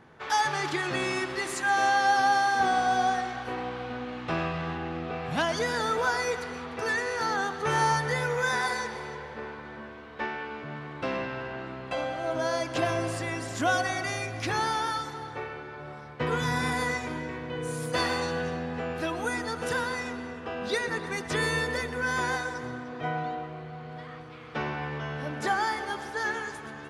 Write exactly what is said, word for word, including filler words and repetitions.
I make you leave this life. Are you white, blue, brown, and red? All I can see is running in cold, gray sand. The wind of time, you knock me to the ground. I'm dying of thirst,